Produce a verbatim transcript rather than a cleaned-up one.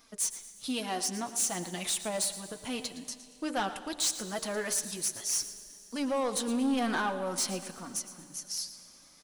He has not sent an express with a patent, without which the letter is useless. Leave all to me and I will take the consequences.